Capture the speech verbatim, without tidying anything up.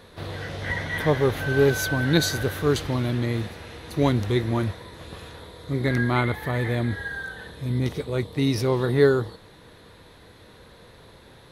cover for this one. This is the first one I made. It's one big one. I'm going to modify them and make it like these over here.